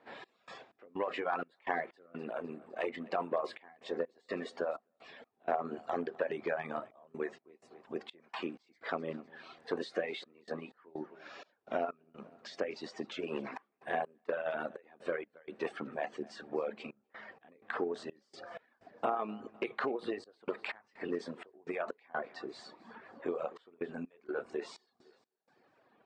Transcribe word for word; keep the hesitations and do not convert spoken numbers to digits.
from Roger Allam's character and, and Adrian Dunbar's character, there's a sinister um, underbelly going on with, with, with, with Jim Keats. He's come in to the station, he's an equal um, status to Gene, and uh, they have very, very different methods of working, and it causes um, it causes a sort of cataclysm for all the other characters who are sort of in the middle of this